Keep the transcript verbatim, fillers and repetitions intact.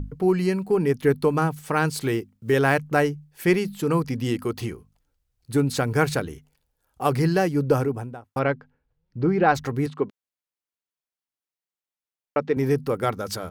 नेपोलियनको नेतृत्वमा फ्रान्सले बेलायतलाई फेरि चुनौती दिएको थियो, जुन सङ्घर्षले अघिल्ला युद्धहरूभन्दा फरक दुई राष्ट्रबिचको प्रतिनिधित्व गर्दछ।